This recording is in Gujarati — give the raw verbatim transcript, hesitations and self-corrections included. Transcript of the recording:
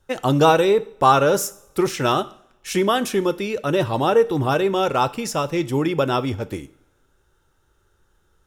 અંગારે, પારસ, તૃષ્ણા, શ્રીમાન શ્રીમતી અને હમારે તુમ્હારેમાં રાખી સાથે જોડી બનાવી હતી.